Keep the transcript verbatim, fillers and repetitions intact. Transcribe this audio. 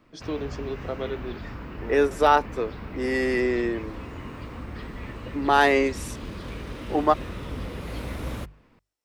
Estudo em cima do trabalho dele. Exato. E... Mas... Uma...